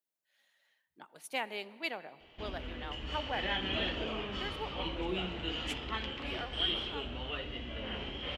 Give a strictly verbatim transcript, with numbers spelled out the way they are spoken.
Notwithstanding, we don't know. We'll let you know. However, here's what we're doing. We are working on